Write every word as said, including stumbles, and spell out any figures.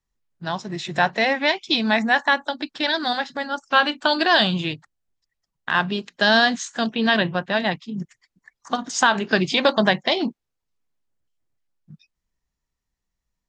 Nossa, deixa eu até ver aqui, mas não é cidade tão pequena não, mas também não é uma cidade tão grande. Habitantes, Campina Grande. Vou até olhar aqui. Quanto sabe de Curitiba? Quanto é que tem?